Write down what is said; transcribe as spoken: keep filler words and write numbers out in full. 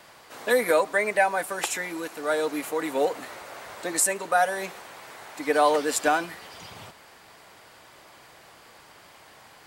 There you go, bringing down my first tree with the Ryobi forty volt. Took a single battery to get all of this done.